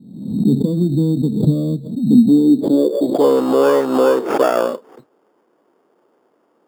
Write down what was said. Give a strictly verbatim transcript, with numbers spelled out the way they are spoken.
The every day that passed, the boy's heart became more and more sour.